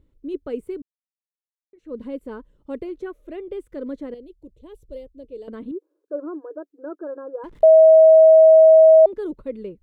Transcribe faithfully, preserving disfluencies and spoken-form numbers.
मी पैसे शोधायचा हॉटेलच्या फ्रंट डेस्क कर्मचाऱ्यांनी कुठलाच प्रयत्न केला नाही तेव्हा मदत न करणाऱ्या उखडले.